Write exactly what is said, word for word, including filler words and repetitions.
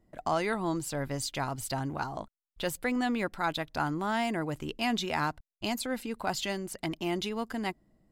all your home service jobs done well. Just bring them your project online or with the Angie app, answer a few questions, and Angie will connect